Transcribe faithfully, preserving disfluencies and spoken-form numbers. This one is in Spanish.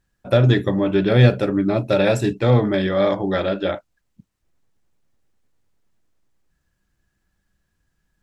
tarde y como yo ya había terminado tareas y todo, me iba a jugar allá.